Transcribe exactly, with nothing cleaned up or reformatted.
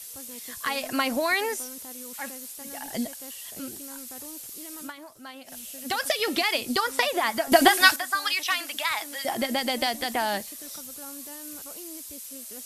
I, my horns are... Uh, my, my, don't say you get it! Don't say that! Th that's not that's not what you're trying to get! The, the, the, the, the, the,